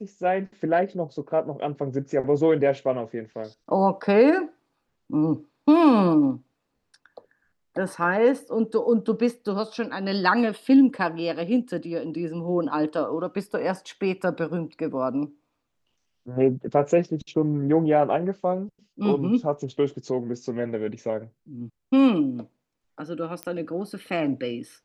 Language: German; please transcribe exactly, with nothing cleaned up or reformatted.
sechzig sein, vielleicht noch so gerade noch Anfang siebzig, aber so in der Spanne auf jeden Fall. Okay. Mhm. Das heißt, und du, und du bist, du hast schon eine lange Filmkarriere hinter dir in diesem hohen Alter, oder bist du erst später berühmt geworden? Nee, tatsächlich schon in jungen Jahren angefangen mhm. und hat sich durchgezogen bis zum Ende, würde ich sagen. Mhm. Also du hast eine große Fanbase.